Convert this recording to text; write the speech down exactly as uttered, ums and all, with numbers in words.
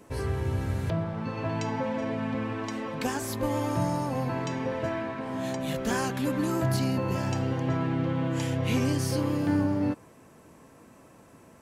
Господь, я так люблю Тебя, Иисус.